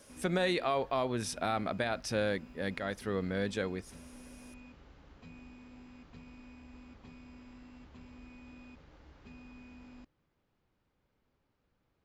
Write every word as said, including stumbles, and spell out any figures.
For me, I, I was um, about to uh, go through a merger with...